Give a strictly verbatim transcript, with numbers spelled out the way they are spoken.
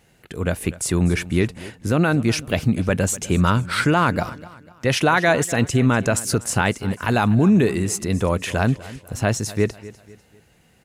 oder Fiktion gespielt, sondern wir sprechen über das Thema Schlager. Der Schlager ist ein Thema, das zurzeit in aller Munde ist in Deutschland. Das heißt, es wird